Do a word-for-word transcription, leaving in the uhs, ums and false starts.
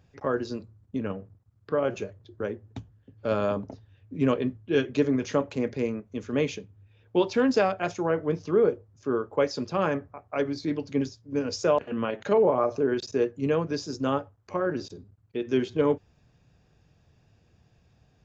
partisan, you know, project, right? Um, you know, in uh, giving the Trump campaign information. Well, it turns out after I went through it for quite some time, I was able to going to sell and my co-authors that, you know, this is not partisan. It, there's no